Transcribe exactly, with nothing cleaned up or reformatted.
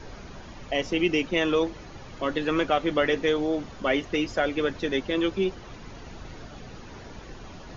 ऐसे भी देखे हैं लोग, ऑटिज्म में काफ़ी बड़े थे, वो बाईस तेईस साल के बच्चे देखे हैं जो कि